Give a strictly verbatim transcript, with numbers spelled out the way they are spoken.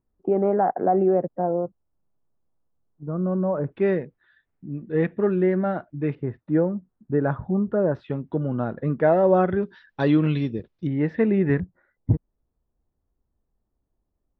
tiene la, la Libertador. No, no, no, es que mm, es problema de gestión de la Junta de Acción Comunal. En cada barrio hay un líder y ese líder